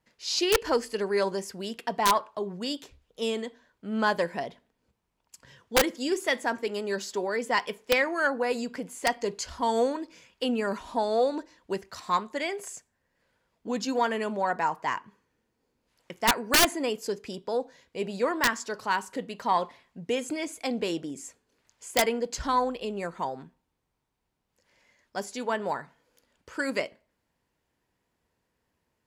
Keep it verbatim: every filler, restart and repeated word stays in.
She posted a reel this week about a week in motherhood. What if you said something in your stories that if there were a way you could set the tone in your home with confidence, would you want to know more about that? If that resonates with people, maybe your masterclass could be called Business and Babies, Setting the Tone in Your Home. Let's do one more. Prove it.